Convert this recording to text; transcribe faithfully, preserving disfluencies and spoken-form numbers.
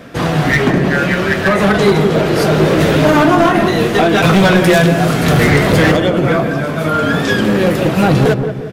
कितना